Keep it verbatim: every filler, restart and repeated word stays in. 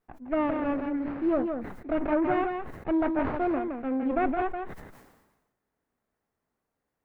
de resolució recaurà en la persona candidata